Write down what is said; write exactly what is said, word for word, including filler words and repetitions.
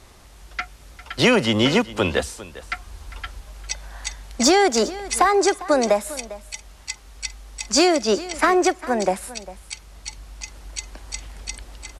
じゅうじにじゅっぷんです。じゅうじさんじゅっぷんです。じゅうじさんじゅっぷんです。